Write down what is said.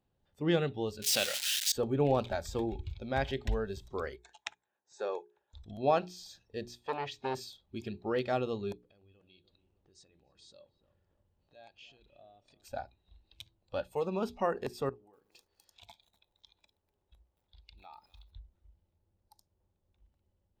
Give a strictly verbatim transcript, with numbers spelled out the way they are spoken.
three hundred bullets, et cetera. So we don't want that. So the magic word is break. So once it's finished this, we can break out of the loop and we don't need this anymore. So that should uh, fix that. But for the most part, it sort of worked. Not.